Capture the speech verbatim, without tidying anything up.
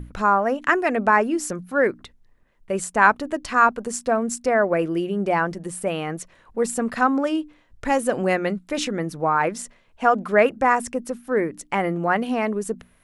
Polly, I'm going to buy you some fruit." They stopped at the top of the stone stairway leading down to the sands, where some comely peasant women, fishermen's wives, held great baskets of fruits, and in one hand was a